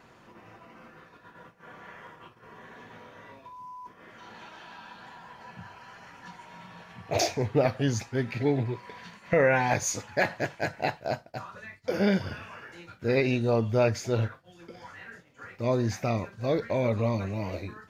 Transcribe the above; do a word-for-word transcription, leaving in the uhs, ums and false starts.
Now he's licking her ass. There you go, Dexter. Doggy stop. Doggy, oh, no, no. He,